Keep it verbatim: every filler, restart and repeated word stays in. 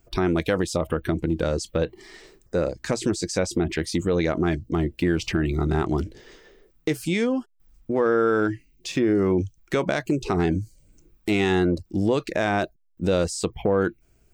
time, like every software company does. But the customer success metrics, you've really got my my gears turning on that one. If you were to go back in time and look at the support